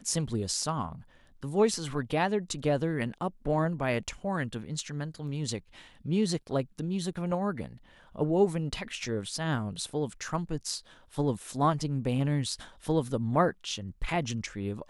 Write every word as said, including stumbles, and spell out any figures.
simply a song. The voices were gathered together and upborne by a torrent of instrumental music, music like the music of an organ, a woven texture of sounds, full of trumpets, full of flaunting banners, full of the march and pageantry of